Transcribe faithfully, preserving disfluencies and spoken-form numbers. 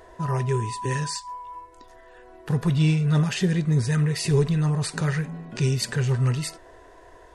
Радіо Ес Бі Ес. Про події на наших рідних землях сьогодні нам розкаже київська журналістка